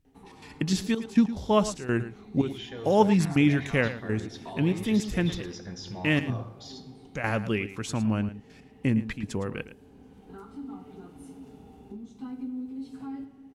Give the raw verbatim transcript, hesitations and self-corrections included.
It just feels too clustered with all these major characters, and these things tend to end badly for someone in Pete's orbit.